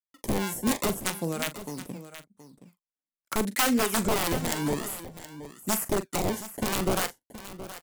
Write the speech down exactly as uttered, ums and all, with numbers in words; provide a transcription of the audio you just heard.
kendisini esnaf olarak buldu. Kadıköy yazı güvenliği. Disketler, komandolar,